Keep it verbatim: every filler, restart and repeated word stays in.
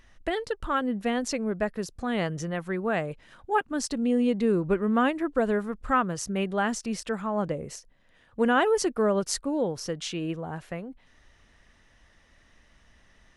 Bent upon advancing Rebecca's plans in every way, what must Amelia do but remind her brother of a promise made last Easter holidays? "When I was a girl at school," said she, laughing,